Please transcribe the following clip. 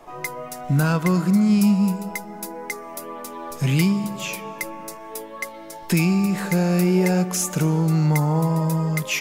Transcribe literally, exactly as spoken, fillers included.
На вогні річ тиха, як струмочок.